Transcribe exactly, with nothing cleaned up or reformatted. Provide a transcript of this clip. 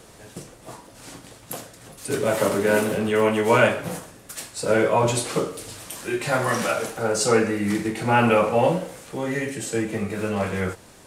Do it back up again and you're on your way. So I'll just put the camera back, uh, sorry, the, the commander on for you, just so you can get an idea of